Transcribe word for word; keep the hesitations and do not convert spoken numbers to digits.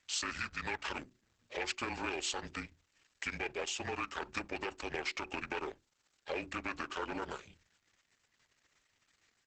ସେହି ଦିନଠାରୁ ହଷ୍ଟେଲରେ ଅଶାନ୍ତି କିମ୍ବା ବାସନରେ ଖାଦ୍ୟ ପଦାର୍ଥ ନଷ୍ଟ କରିବାର ଆଉ କେବେ ଦେଖାଗଲା ନାହିଁ।